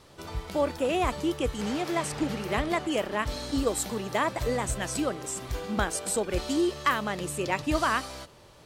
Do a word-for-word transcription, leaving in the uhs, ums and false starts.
Porque he aquí que tinieblas cubrirán la tierra y oscuridad las naciones, mas sobre ti amanecerá Jehová